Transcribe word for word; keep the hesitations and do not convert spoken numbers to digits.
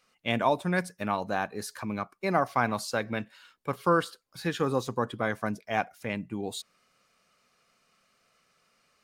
and alternates, and all that is coming up in our final segment. But first, today's show is also brought to you by our friends at FanDuel.